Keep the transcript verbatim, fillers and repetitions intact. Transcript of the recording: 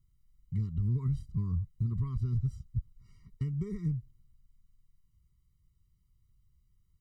got divorced or in the process. And then